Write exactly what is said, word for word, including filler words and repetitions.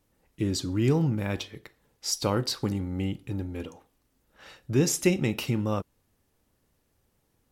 is real magic starts when you meet in the middle. This statement came up